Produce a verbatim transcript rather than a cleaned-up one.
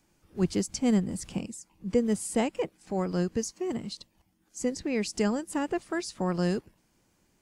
which is ten in this case. Then the second for loop is finished. Since we are still inside the first for loop,